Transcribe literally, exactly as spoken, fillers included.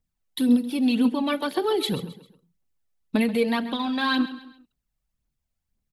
তুমি কি নিরুপমার কথা বলছো? মানে দেনা পাওনা?